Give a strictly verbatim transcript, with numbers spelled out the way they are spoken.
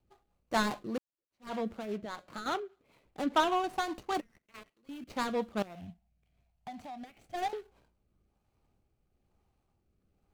dot lead travel pray dot com and follow us on Twitter at Lead Travel Pray. Until next time,